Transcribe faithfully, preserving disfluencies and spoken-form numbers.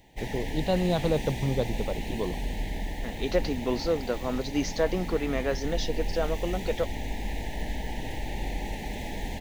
তো এটা নিয়ে আসলে একটা ভূমিকা দিতে পারে, কি বলো? হ্যাঁ এটা ঠিক বলছো। দেখো আমরা যদি স্টার্টিং করি ম্যাগাজিনে, সেক্ষেত্রে আমরা করলাম কি একটা